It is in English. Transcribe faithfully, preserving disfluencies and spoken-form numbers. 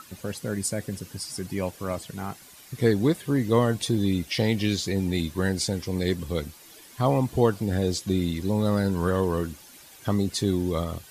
the first thirty seconds if this is a deal for us or not. Okay, with regard to the changes in the Grand Central neighborhood, how important has the Long Island Railroad coming to uh,